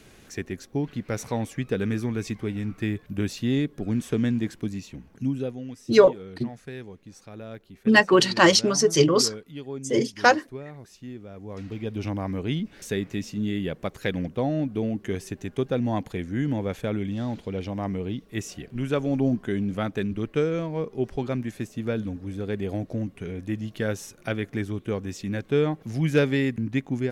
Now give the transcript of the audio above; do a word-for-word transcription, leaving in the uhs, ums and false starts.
Cette expo qui passera ensuite à la Maison de la Citoyenneté de Sierre pour une semaine d'exposition. Nous avons aussi euh, Jean Fèvre qui sera là. Qui fait Na gut, da ich muss jetzt eh los. Sehe ich gerade. Sierre va avoir une brigade de gendarmerie. Ça a été signé il n'y a pas très longtemps, donc c'était totalement imprévu, mais on va faire le lien entre la gendarmerie et Sierre. Nous avons donc une vingtaine d'auteurs. Au programme du festival, donc vous aurez des rencontres euh, dédicaces avec les auteurs dessinateurs. Vous avez une découverte